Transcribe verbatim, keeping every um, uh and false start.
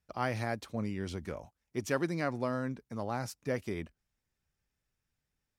I had twenty years ago. It's everything I've learned in the last decade